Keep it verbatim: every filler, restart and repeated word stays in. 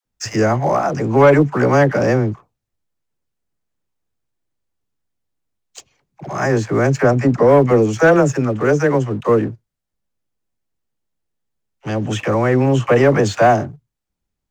Sí, ya, joda, tengo varios problemas académicos. Joda, yo soy buen estudiante y todo, pero tú sabes la asignatura esa de consultorio. Me pusieron ahí una usuaria pesada.